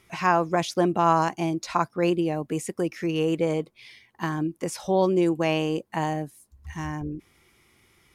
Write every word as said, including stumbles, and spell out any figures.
how Rush Limbaugh and talk radio basically created um, this whole new way of um,